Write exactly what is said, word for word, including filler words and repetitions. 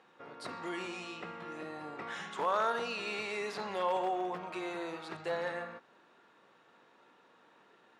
To breathe in twenty years and no one gives a damn.